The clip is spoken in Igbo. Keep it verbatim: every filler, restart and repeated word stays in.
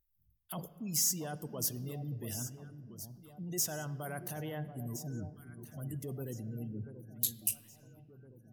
Akwụkwọ isii a tụkwasịrị n'elu ibe ha, ndị sara mbara karịa dị n'okpuru, ma ndị dị obere dị n'elu.